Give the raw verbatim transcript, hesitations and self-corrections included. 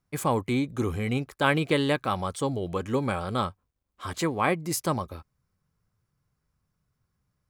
हे फावटी गृहिणींक तांणी केल्ल्या कामाचो मोबदलो मेळना हाचें वायट दिसता म्हाका.